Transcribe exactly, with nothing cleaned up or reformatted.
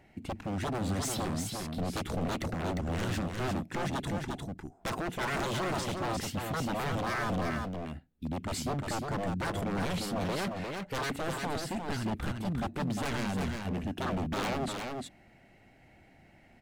était plongé dans un silence qui n'était troublé que par les bruits argentés de cloches des troupeaux. Par contre, la région de cette musique sifflée est formidable. Il est possible que, comme d'autres langages similaires, elle ait été influencée par les pratiques de peuples arabes avec lesquels les Barons